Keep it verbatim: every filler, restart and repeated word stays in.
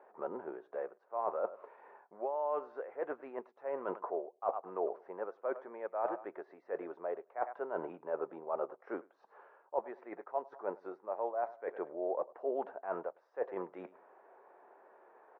who is David's father, was head of the entertainment corps up north. He never spoke to me about it because he said he was made a captain and he'd never been one of the troops. Obviously, the consequences and the whole aspect of war appalled and upset him deep.